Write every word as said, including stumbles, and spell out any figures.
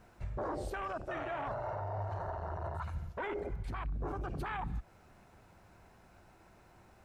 Shoot that thing down! Eat cut from the top!